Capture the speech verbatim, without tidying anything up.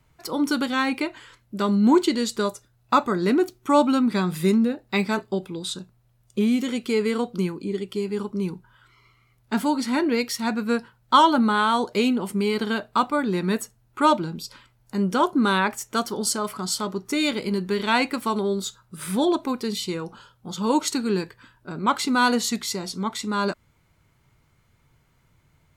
om te bereiken, dan moet je dus dat upper limit problem gaan vinden en gaan oplossen. Iedere keer weer opnieuw, iedere keer weer opnieuw. En volgens Hendricks hebben we allemaal één of meerdere upper limit problems. En dat maakt dat we onszelf gaan saboteren in het bereiken van ons volle potentieel, ons hoogste geluk, maximale succes, maximale